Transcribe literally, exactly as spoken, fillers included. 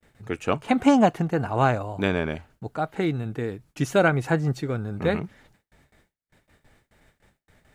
그렇죠. 캠페인 같은 데 나와요. 네네네. 뭐 카페에 있는데 뒷사람이 사진 찍었는데 음흠.